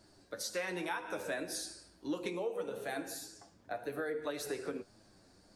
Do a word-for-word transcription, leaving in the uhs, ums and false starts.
But standing at the fence, looking over the fence, at the very place they couldn't